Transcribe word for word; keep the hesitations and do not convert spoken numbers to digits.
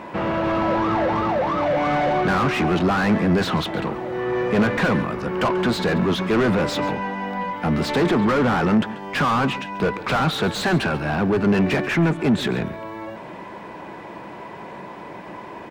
Now she was lying in this hospital, in a coma that doctors said was irreversible, and the state of Rhode Island charged that Klaus had sent her there with an injection of insulin.